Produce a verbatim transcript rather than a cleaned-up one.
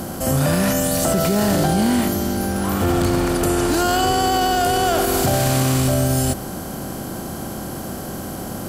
Wah, segarnya.